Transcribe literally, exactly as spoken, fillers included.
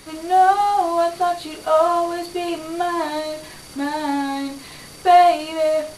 And no, I thought you'd always be mine, mine, baby.